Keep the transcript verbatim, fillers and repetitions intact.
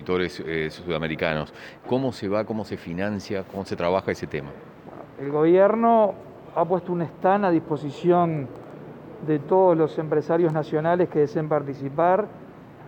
Sectores eh, sudamericanos. ¿Cómo se va, cómo se financia, cómo se trabaja ese tema? El gobierno ha puesto un stand a disposición de todos los empresarios nacionales que deseen participar